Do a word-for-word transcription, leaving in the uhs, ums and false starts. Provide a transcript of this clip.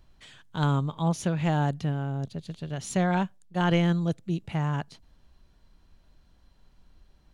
Um, also had uh, da, da, da, da, Sarah got in. Let's Beat Pat.